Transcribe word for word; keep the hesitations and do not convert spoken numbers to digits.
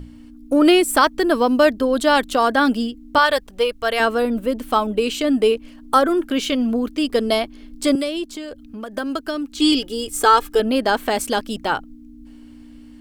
उ'नें सत्त नवंबर दो ज्हार चौदां गी भारत दे पर्यावरणविद् फाउंडेशन दे अरुण कृष्णमूर्ति कन्नै चेन्नई च मदंबक्कम झील गी साफ करने दा फैसला कीता।